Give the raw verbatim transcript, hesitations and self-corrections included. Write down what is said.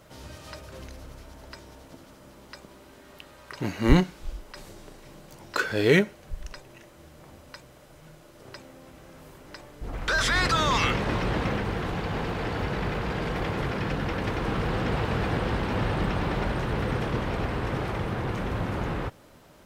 Mhm. Okay. Bewegung!